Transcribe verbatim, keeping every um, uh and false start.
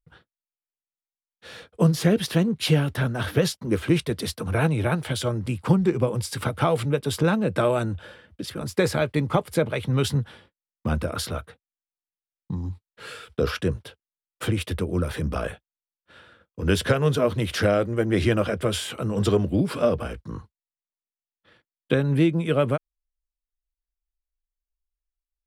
Und selbst wenn Kiartan nach Westen geflüchtet ist, um Rani Ranfason die Kunde über uns zu verkaufen, wird es lange dauern, bis wir uns deshalb den Kopf zerbrechen müssen, meinte Aslak. Hm, das stimmt, pflichtete Olaf ihm bei. Und es kann uns auch nicht schaden, wenn wir hier noch etwas an unserem Ruf arbeiten. Denn wegen ihrer